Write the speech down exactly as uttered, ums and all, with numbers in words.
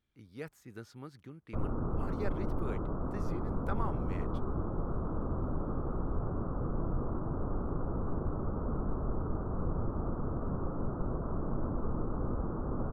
یتھ سیزنس منٛز گِیُنٛد ٹیمن واریاہ رٕتۍ پٲٹھۍ تہٕ زینن تمام میچ۔